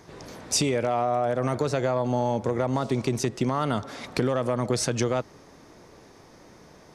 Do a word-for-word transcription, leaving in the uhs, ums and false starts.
Sì, era, era una cosa che avevamo programmato anche in settimana, che loro avevano questa giocata.